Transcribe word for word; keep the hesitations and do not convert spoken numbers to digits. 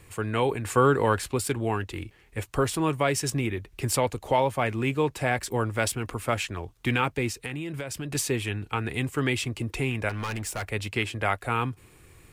for no inferred or explicit warranty. If personal advice is needed, consult a qualified legal, tax, or investment professional. Do not base any investment decision on the information contained on mining stock education dot com